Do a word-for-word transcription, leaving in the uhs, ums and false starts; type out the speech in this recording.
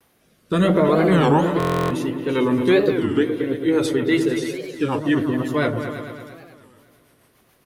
Tänapäeval on üha rohkem inimesi, kellel on tõetatud või ühes või teises kehapiirkonnas vaevused.